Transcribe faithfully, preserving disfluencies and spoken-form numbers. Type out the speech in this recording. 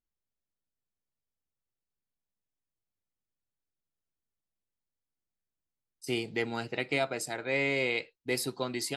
Sí, demuestra que a pesar de, de su condición,